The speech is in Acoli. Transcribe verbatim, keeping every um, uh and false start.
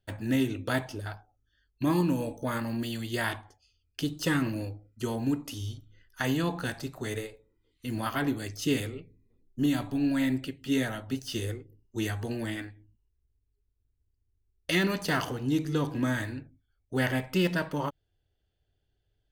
Nathaniel Butler ma onongo kwano miyo yat ki cango jo muti ayoka ti kwede i mwaka alip acel mia abongwen ki pyera abicel wiya abongwen. En ochako nyig lok man wek atita pok